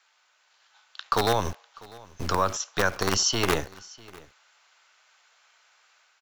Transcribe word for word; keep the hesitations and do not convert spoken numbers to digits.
Клон, двадцать пятая серия.